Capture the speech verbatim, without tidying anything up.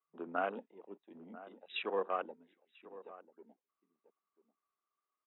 de mâle est retenu et assurera la majoration des accouplements.